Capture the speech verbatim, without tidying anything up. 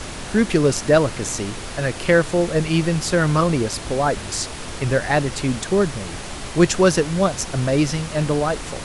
scrupulous delicacy, and a careful and even ceremonious politeness in their attitude toward me, which was at once amazing and delightful.